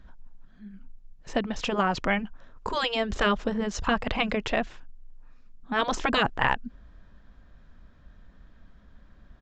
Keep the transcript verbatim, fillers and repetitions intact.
said Mister Losberne, cooling himself with his pocket handkerchief. I almost forgot that.